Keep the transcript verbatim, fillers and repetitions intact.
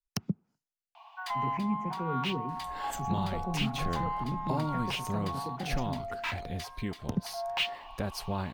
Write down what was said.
My teacher always throws chalk at his pupils. That's why